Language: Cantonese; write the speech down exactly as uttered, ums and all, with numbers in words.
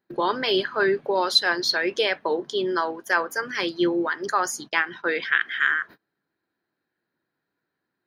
如果未去過上水嘅寶劍路就真係要搵個時間去行下